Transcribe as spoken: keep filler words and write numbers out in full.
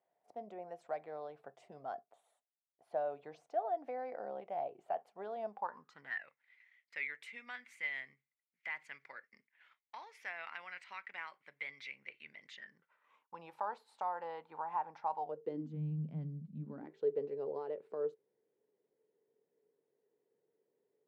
It's been doing this regularly for two months. So you're still in very early days. That's really important to know. So you're two months in. That's important. Also, I want to talk about the binging that you mentioned. When you first started, you were having trouble with binging, and you were actually binging a lot at first.